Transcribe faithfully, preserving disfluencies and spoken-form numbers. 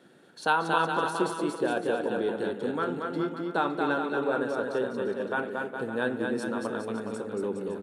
Sama persis tidak ada pembeda, cuman di tampilan luarnya saja yang membedakan dengan jenis nama-nama yang sebelumnya.